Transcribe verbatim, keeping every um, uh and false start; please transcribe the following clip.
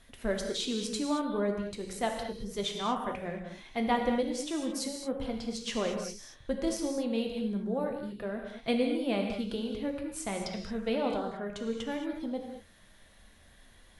First, that she was too unworthy to accept the position offered her, and that the minister would soon repent his choice. But this only made him the more eager, and in the end he gained her consent and prevailed on her to return with him at